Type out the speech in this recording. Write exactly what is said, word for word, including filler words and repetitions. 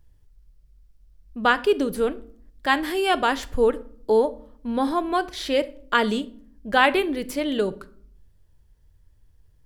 বাকি দুজন, কানহাইয়া বাশফোড় ও মহম্মদ শের আলি, গার্ডেন রিচের লোক।